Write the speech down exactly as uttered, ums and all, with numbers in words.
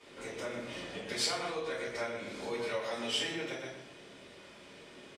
que están empezando, otras que están hoy trabajando serio, otras que